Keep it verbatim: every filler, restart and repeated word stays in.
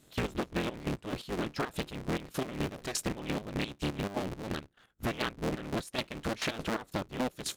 accused of belonging to a human trafficking ring. Following the testimony of an eighteen-year-old woman, the young woman was taken to a shelter after the office